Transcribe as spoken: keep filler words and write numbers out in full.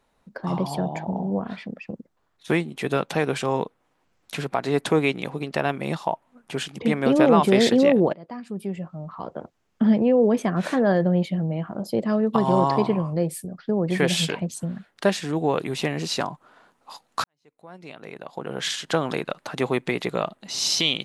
可爱的小宠物哦，啊什么什么的。所以你觉得他有的时候就是把这些推给你，会给你带来美好，就是你并对，因为没有在浪我觉得，因为费时间。我的大数据是很好的，嗯，因为我想要看到的东西是很美好的，所以他就会给我推这哦，种类似的，所以我就觉得很确实。开心啊。但是如果有些人是想看一些观点类的或者是时政类的，他就会被这个吸引